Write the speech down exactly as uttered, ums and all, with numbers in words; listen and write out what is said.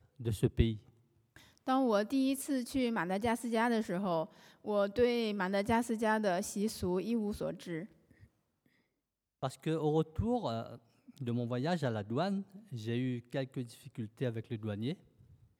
de ce pays. 当我第一次去马达加斯加的时候，我对马达加斯加的习俗一无所知。Parce que au retour de mon voyage à la douane, j'ai eu quelques difficultés avec le douanier.